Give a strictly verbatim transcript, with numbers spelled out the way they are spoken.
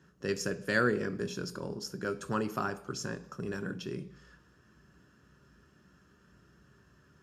They've set very ambitious goals to go twenty-five percent clean energy